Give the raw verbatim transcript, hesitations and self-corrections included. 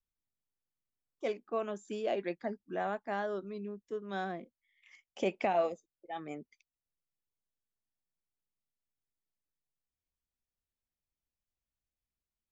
que él conocía y recalculaba cada dos minutos, mae. Qué caos, sinceramente.